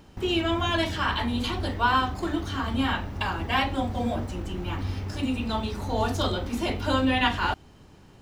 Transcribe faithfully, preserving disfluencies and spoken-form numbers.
ดีมากๆเลยค่ะอันนี้ถ้าเกิดว่าคุณลูกค้าเนี่ยได้ลงโปรโมทจริงๆเนี่ยคือจริงๆเรามีโค้ดส่วนลดพิเศษเพิ่มด้วยนะคะ